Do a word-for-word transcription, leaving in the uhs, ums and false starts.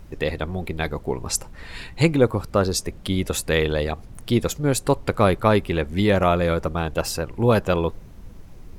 tehdä munkin näkökulmasta. Henkilökohtaisesti kiitos teille ja kiitos myös totta kai kaikille vieraille, joita mä en tässä luetellut